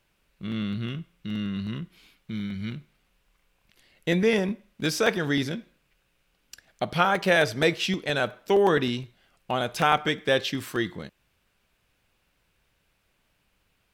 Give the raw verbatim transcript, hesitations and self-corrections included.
Mm-hmm. Mm-hmm. Mm-hmm. And then the second reason, a podcast makes you an authority on a topic that you frequent.